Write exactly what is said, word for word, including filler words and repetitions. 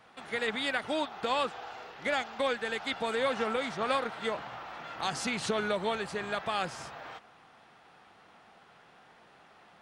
Ángeles Viena juntos. Gran gol del equipo de Hoyos, lo hizo Lorgio. Así son los goles en La Paz.